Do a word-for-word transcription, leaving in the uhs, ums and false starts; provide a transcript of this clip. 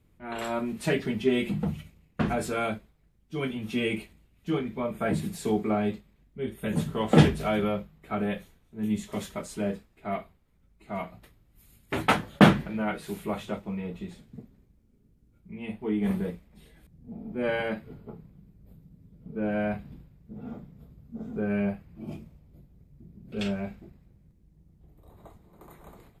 um, tapering jig as a jointing jig, jointed one face with the saw blade, move the fence across, flip it over, cut it, and then use the cross cut sled, cut, cut, and now it's all flushed up on the edges. Yeah, what are you going to do? There, there, there, there.